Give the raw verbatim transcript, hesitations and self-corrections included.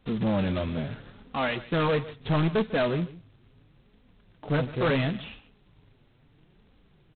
Who's going in on there? All right, so it's Tony Baselli, Cliff okay. Branch,